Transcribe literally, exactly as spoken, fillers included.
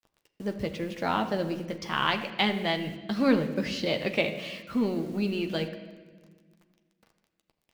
the pictures drop, and then we get the tag, and then we're like, oh shit, okay, we need like